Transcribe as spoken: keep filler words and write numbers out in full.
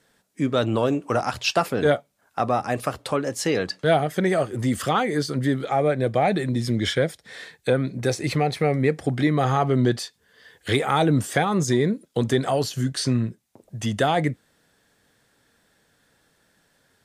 über neun oder acht Staffeln. Ja. Aber einfach toll erzählt. Ja, finde ich auch. Die Frage ist, und wir arbeiten ja beide in diesem Geschäft, ähm, dass ich manchmal mehr Probleme habe mit realem Fernsehen und den Auswüchsen, die da